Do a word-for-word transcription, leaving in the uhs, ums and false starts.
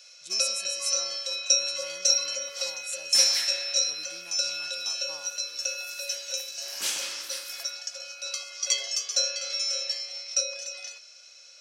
Jesus is historical because a man by the name of Paul says so, though we do not know much about Paul.